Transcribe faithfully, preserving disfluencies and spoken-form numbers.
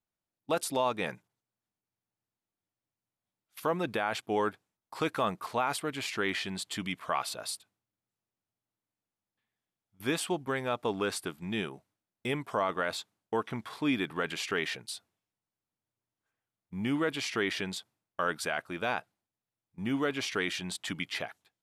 Let's log in. From the dashboard, click on Class Registrations to be processed. This will bring up a list of new, in progress, or completed registrations. New registrations are exactly that, new registrations to be checked.